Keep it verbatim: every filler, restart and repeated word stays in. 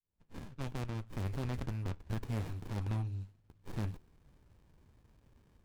เราก็ดูสีพวกนี้จะเป็นแบบเท่ๆความนุ่ม